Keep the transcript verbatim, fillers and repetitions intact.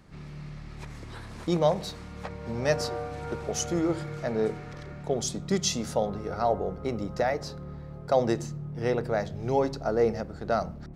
Iemand met het postuur en de constitutie van de heer Haalboom in die tijd kan dit redelijkerwijs nooit alleen hebben gedaan.